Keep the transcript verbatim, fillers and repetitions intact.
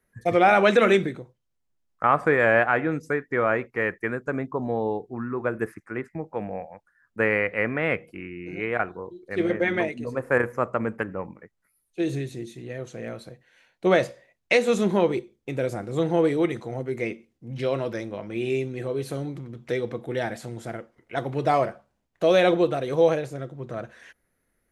O sea, tú le das la vuelta al olímpico. Ah, sí, eh, hay un sitio ahí que tiene también como un lugar de ciclismo como de M X Ujú. y algo. Sí, M- no, no B M X, me sí. sé exactamente el nombre. Sí, sí, sí, sí, ya yo sé, ya yo sé. Tú ves, eso es un hobby interesante, es un hobby único, un hobby que yo no tengo. A mí mis hobbies son, te digo, peculiares, son usar la computadora. Todo es la computadora, yo juego ajedrez en la computadora.